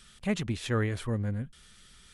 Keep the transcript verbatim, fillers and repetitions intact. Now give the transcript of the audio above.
Can't you be serious for a minute?